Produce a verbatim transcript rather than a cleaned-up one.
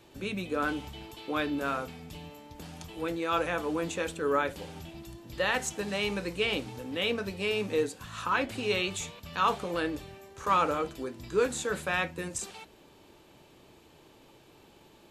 B B gun when, uh, when you ought to have a Winchester rifle. That's the name of the game. The name of the game is high pH alkaline product with good surfactants